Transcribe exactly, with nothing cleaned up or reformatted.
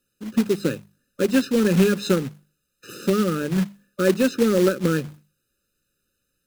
People say, I just want to have some fun. I just want to let my